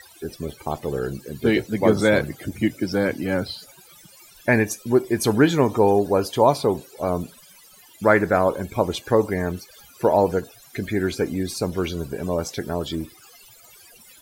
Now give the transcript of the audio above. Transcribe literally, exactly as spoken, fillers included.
its most popular. And, and the the Gazette, the Compute Gazette, yes. And its its original goal was to also um, write about and publish programs for all the computers that use some version of the M L S technology